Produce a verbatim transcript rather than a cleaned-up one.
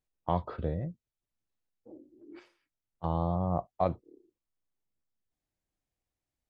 아, 그래? 아, 아,